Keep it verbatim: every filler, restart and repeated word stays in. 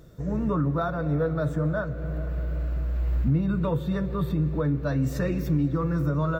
Segundo lugar a nivel nacional, mil doscientos cincuenta y seis millones de dólares.